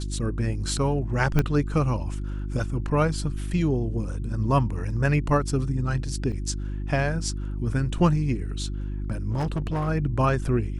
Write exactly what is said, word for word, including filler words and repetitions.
costs are being so rapidly cut off that the price of fuel wood and lumber in many parts of the United States has, within twenty years, been multiplied by three.